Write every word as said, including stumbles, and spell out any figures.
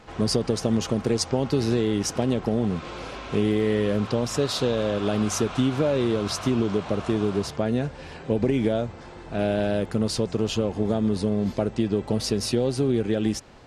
Nosotros estamos con tres puntos y España con uno. Y entonces eh, la iniciativa y el estilo de partido de España obliga eh, que nosotros jugamos un partido consciencioso y realista.